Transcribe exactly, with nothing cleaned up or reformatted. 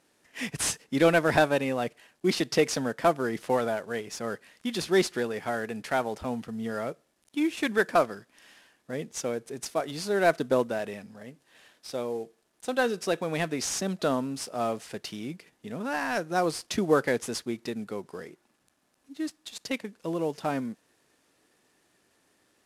It's you don't ever have any like, we should take some recovery for that race, or you just raced really hard and traveled home from Europe. You should recover, right? So it's it's you sort of have to build that in, right? So sometimes it's like when we have these symptoms of fatigue, you know, ah, that was two workouts this week, didn't go great. Just just take a, a little time.